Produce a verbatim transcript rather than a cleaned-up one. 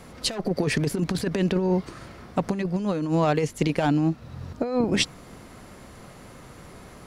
Ceau cu coșurile sunt puse pentru a pune gunoi, nu? Ale strica, nu?